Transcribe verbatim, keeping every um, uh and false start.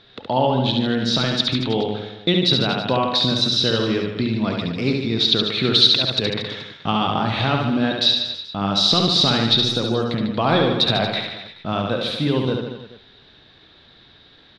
all engineering and science people into that box necessarily of being like an atheist or pure skeptic. Uh, I have met uh, some scientists that work in biotech uh, that feel that